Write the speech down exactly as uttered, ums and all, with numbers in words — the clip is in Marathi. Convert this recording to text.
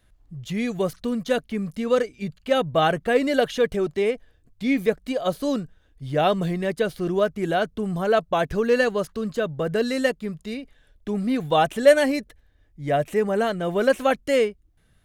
जी वस्तूंच्या किंमतीवर इतक्या बारकाईने लक्ष ठेवते ती व्यक्ती असून या महिन्याच्या सुरुवातीला तुम्हाला पाठवलेल्या वस्तूंच्या बदललेल्या किंमती तुम्ही वाचल्या नाहीत याचे मला नवलच वाटतेय.